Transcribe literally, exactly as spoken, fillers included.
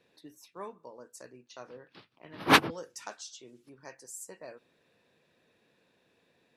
to throw bullets at each other, and if a bullet touched you, you had to sit out.